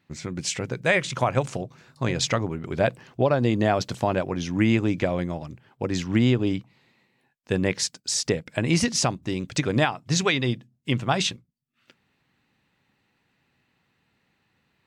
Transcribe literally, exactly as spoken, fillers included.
It's a bit straight. They're actually quite helpful. Oh, yeah, I struggled a bit with that. What I need now is to find out what is really going on, what is really the next step. And is it something particular? Now, this is where you need information.